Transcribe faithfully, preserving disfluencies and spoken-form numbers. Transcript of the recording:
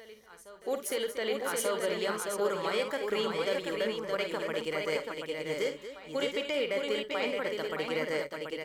உட்செலுத்தலின் அசௌகரியம் ஒரு மயக்க கிரீம் உதவியுடன் குறைக்கப்படுகிறது. குறிப்பிட்ட இடத்தில் பயன்படுத்தப்படுகிறது.